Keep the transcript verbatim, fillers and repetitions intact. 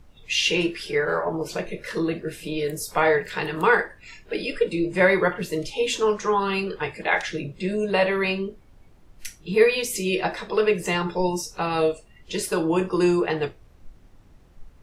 shape here, almost like a calligraphy inspired kind of mark. But you could do very representational drawing. I could actually do lettering. Here you see a couple of examples of just the wood glue and the